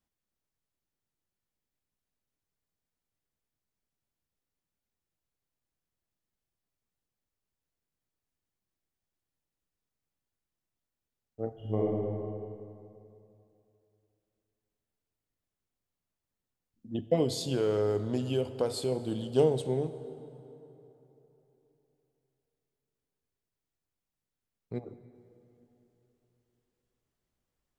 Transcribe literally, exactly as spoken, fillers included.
Ouais, ouais. Il n'est pas aussi euh, meilleur passeur de Ligue un en ce moment? Mm.